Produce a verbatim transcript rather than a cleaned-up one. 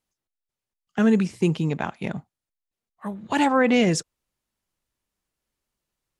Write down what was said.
I'm going to be thinking about you, or whatever it is.